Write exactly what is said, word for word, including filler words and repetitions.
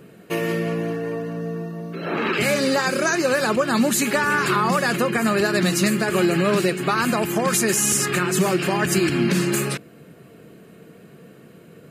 En la radio de la buena música, ahora toca novedad de Mechenta con lo nuevo de Band of Horses, Casual Party.